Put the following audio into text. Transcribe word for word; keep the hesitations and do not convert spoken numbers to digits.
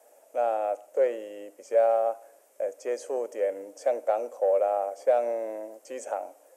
那对于比较呃接触点，像港口啦、像机场，